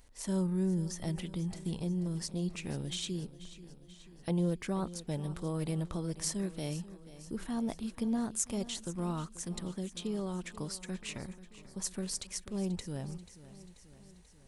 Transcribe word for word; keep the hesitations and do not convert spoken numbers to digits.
So Ruse entered into the inmost nature of a sheep. I knew a draughtsman employed in a public survey who found that he could not sketch the rocks until their geological structure was first explained to him.